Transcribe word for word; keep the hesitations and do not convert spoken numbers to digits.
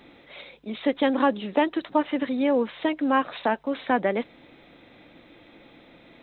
Il se tiendra du vingt-trois février au cinq mars à Caussade, à l'Est.